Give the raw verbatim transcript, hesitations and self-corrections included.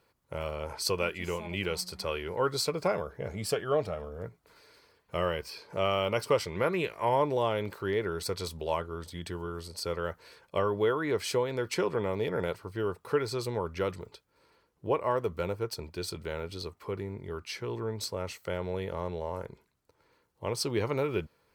uh, so that you don't need us to tell you, or just set a timer. Yeah, you set your own timer, right? All right. Uh, next question. Many online creators, such as bloggers, YouTubers, et cetera, are wary of showing their children on the internet for fear of criticism or judgment. What are the benefits and disadvantages of putting your children slash family online? Honestly, we haven't had a